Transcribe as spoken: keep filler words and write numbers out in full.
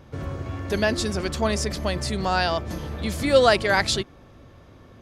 dimensions of a twenty-six point two mile, you feel like you're actually